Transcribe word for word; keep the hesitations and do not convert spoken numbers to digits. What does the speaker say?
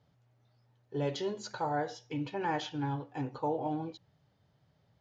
Legends Cars International and co-owns